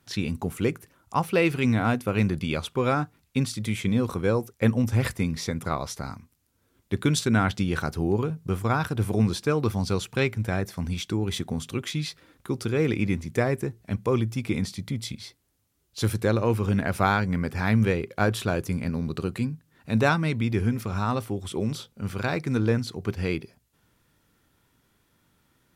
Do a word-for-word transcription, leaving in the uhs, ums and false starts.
Zie in Conflict afleveringen uit waarin de diaspora, institutioneel geweld en onthechting centraal staan. De kunstenaars die je gaat horen bevragen de veronderstelde vanzelfsprekendheid van historische constructies, culturele identiteiten en politieke instituties. Ze vertellen over hun ervaringen met heimwee, uitsluiting en onderdrukking en daarmee bieden hun verhalen volgens ons een verrijkende lens op het heden.